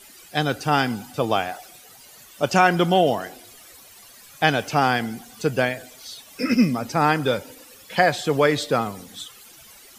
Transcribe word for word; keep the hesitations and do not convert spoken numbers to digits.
and a time to laugh, a time to mourn, and a time to dance, a time to cast away stones,